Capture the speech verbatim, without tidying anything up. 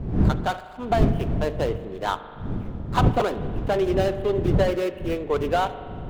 각각 한 발씩 발사했습니다. 합쳐면 북한이 이날 쏜 미사일의 비행거리가